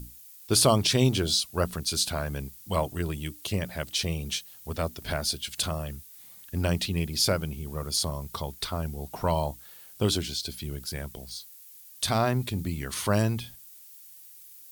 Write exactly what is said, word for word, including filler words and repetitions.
The song Changes references time, and, well, really, you can't have change without the passage of time. In nineteen eighty-seven, he wrote a song called Time Will Crawl. Those are just a few examples. Time can be your friend,